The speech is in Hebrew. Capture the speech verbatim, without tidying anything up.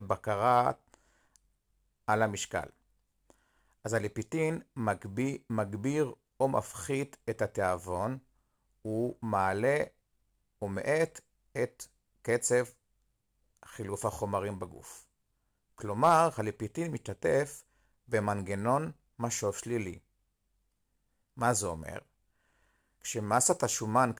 בקרה על המשקל. אז הליפיטין מגביר, מגביר או מפחית את התיאבון, הוא מעלה ומעט את קצב חילוף החומרים בגוף. כלומר, הליפיטין משתתף במנגנון משוב שלילי. מה זה אומר? כשמסת השומן